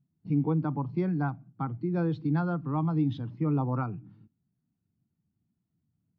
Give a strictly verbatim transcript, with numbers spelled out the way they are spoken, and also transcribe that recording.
cincuenta por ciento la partida destinada al programa de inserción laboral.